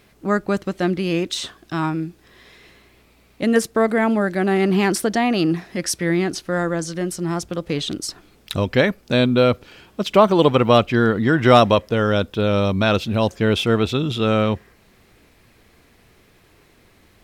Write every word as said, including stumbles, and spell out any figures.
work with with M D H. Um, in this program, we're going to enhance the dining experience for our residents and hospital patients. Okay, and uh, let's talk a little bit about your, your job up there at uh, Madison Healthcare Services. Uh,